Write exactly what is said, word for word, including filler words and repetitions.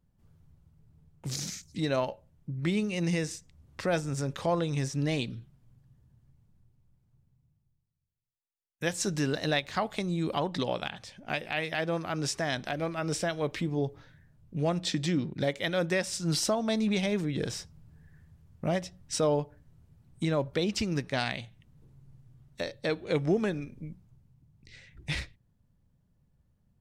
you know, being in his presence and calling his name. That's a delay. Like, how can you outlaw that? I, I, I don't understand. I don't understand what people want to do. Like, and there's so many behaviors, right? So, you know, baiting the guy, a, a, a woman,